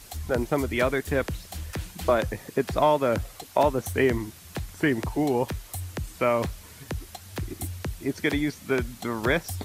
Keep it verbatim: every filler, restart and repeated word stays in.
than some of the other tips, but it's all the all the same same cool. So it's gonna use the the wrist